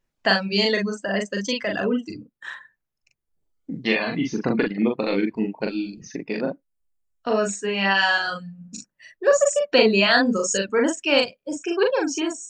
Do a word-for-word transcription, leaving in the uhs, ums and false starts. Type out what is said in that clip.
también le gusta a esta chica, la última. Ya, y se están peleando para ver con cuál se queda. O sea, no sé si peleándose, pero es que, es que William sí es